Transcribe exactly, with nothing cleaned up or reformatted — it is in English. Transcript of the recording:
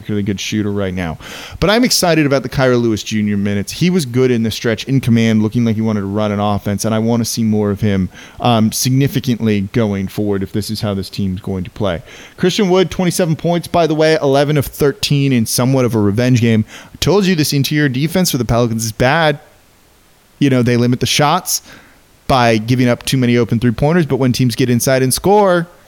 a good shooter right now. But I'm excited about the Kira Lewis Junior minutes. He was good in the stretch in command, looking like he wanted to run an offense, and I want to see more of him um, significantly going forward if this is how this team's going to play. Christian Wood, twenty-seven points, by the way, eleven of thirteen in somewhat of a revenge game. I told you this interior defense for the Pelicans is bad. You know, they limit the shots by giving up too many open three-pointers, but when teams get inside and score,